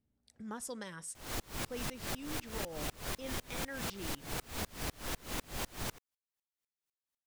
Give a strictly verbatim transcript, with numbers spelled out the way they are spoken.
Muscle mass plays a huge role in energy.